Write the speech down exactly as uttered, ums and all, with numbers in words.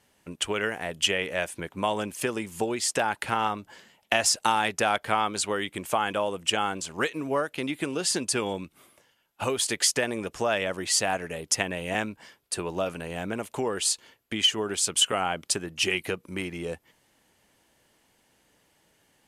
On Twitter at J F McMullen. Philly Voice dot com, S I dot com is where you can find all of John's written work, and you can listen to him host Extending the Play every Saturday, ten a.m. to eleven a.m. And, of course, be sure to subscribe to the Jacob Media